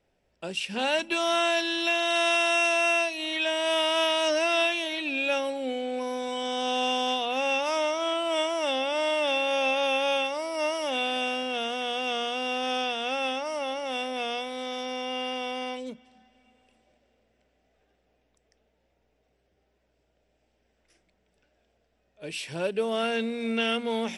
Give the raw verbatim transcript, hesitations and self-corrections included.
أشهد أن لا إله إلا الله أشهد أن محمدًا